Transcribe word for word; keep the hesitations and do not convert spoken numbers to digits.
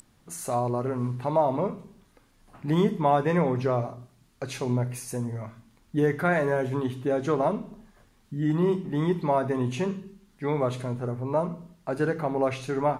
sahaların tamamı lignit madeni ocağı açılmak isteniyor. Y K Enerji'nin ihtiyacı olan yeni lignit madeni için Cumhurbaşkanı tarafından acele kamulaştırma